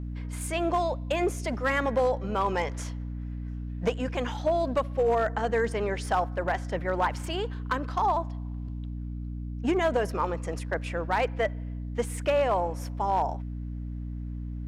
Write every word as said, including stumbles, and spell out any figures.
single Instagrammable moment that you can hold before others and yourself the rest of your life. See, I'm called. You know those moments in Scripture, right? That the scales fall.